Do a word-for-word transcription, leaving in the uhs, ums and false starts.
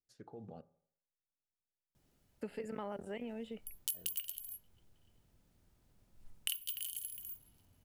ficou bom. Tu fez uma lasanha hoje? É.